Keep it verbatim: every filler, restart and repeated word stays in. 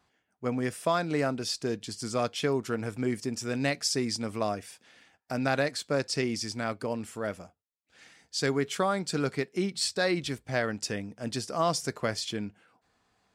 when we have finally understood, just as our children have moved into the next season of life, and that expertise is now gone forever. So we're trying to look at each stage of parenting and just ask the question,